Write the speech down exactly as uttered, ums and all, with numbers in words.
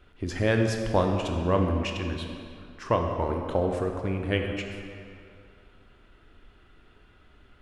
His hands plunged and rummaged in his trunk while he called for a clean handkerchief.